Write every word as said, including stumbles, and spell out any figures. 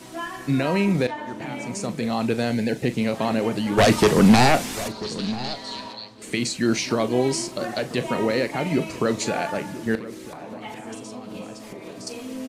knowing that you're passing something on to them and they're picking up on it whether you like it or not, like it or not, face your struggles a, a different way. Like, how do you approach that? Like, you're